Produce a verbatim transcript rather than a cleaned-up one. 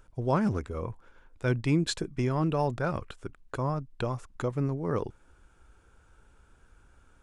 A while ago thou deemedst it beyond all doubt that God doth govern the world.